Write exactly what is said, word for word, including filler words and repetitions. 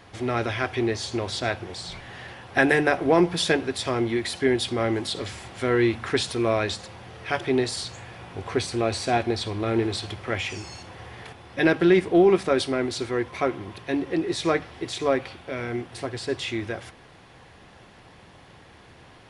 of neither happiness nor sadness. And then that one percent of the time you experience moments of very crystallized happiness or crystallized sadness or loneliness or depression. And I believe all of those moments are very potent. And, and it's like, it's like, um, it's like I said to you, that